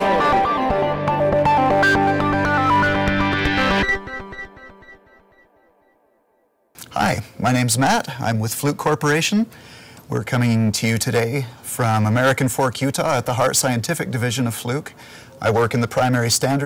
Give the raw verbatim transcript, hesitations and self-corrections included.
Hi, my name's Matt. I'm with Fluke Corporation. We're coming to you today from American Fork, Utah at the Hart Scientific Division of Fluke. I work in the primary standards